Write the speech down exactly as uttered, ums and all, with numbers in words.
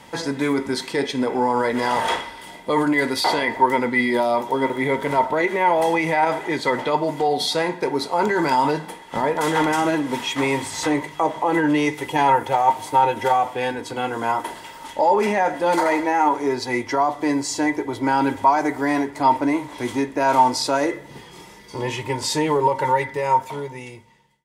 has to do with this kitchen that we're on right now. Over near the sink, we're going to be uh, we're going to be hooking up. Right now, all we have is our double bowl sink that was undermounted. All right, undermounted, which means sink up underneath the countertop. It's not a drop-in; it's an undermount. All we have done right now is a drop-in sink that was mounted by the Granite Company. They did that on site, and as you can see, we're looking right down through the